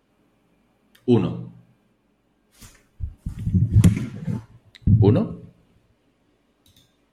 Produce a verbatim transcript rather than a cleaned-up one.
Uno. Uno.